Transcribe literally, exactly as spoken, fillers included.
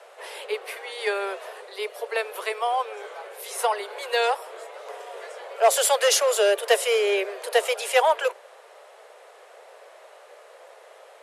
Et puis euh, les problèmes vraiment visant les mineurs. Alors ce sont deux choses tout à fait, tout à fait différentes. Le